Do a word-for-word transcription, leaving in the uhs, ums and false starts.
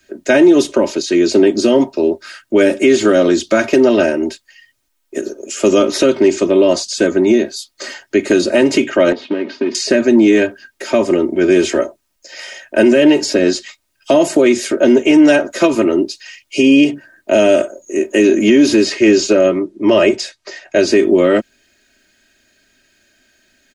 Daniel's prophecy is an example where Israel is back in the land for the, certainly for the last seven years, because Antichrist makes this seven-year covenant with Israel. And then it says, halfway through, and in that covenant, he uh, uses his um, might, as it were,